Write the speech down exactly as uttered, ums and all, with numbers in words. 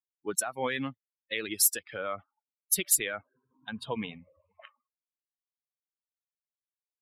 were Davoin, alias Dekur, Tixia, and Tomine.